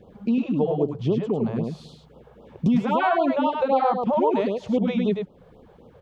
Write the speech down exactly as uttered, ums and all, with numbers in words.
evil with gentleness, desiring not that our opponents would be